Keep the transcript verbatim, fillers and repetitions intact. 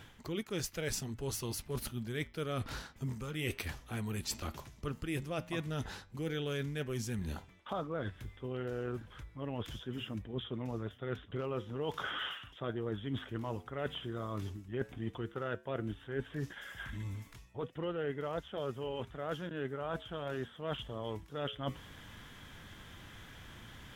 Koliko je stresan posao sportskog direktora Rijeke, ajmo reći tako? Prije dva tjedna gorjelo je nebo i zemlja. Ha, gledajte, to je normalno specifičan posao, normalno da je stres prelazni rok, sad je ovaj zimski malo kraći, a ljetni koji traje par mjeseci. Mm. Od prodaje igrača do traženja igrača i svašta, trebaš napraviti